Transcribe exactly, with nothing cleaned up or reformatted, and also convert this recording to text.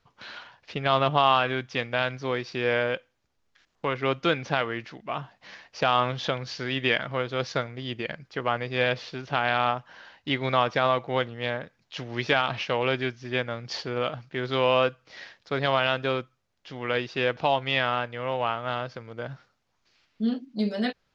平常的话就简单做一些，或者说炖菜为主吧，想省时一点，或者说省力一点，就把那些食材啊一股脑加到锅里面煮一下，熟了就直接能吃了。比如说昨天晚上就煮了一些泡面啊、牛肉丸啊什么的。嗯，你们那